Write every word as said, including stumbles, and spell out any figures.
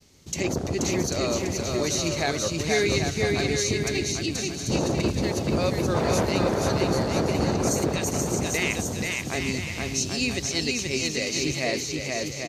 takes pictures of uh, when she having her period, period, I mean, she, I mean, she even even pictures of her disgusting, disgusting, I mean, I mean, she even indicates that she has, she has.